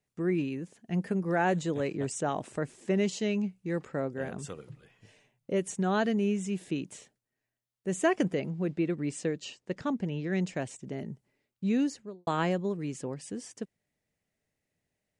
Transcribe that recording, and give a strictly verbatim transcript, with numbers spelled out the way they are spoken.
breathe, and congratulate yourself for finishing your program. Absolutely. It's not an easy feat. The second thing would be to research the company you're interested in. Use reliable resources to